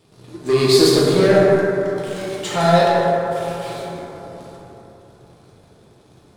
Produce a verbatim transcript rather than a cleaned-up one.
the system here, turn it,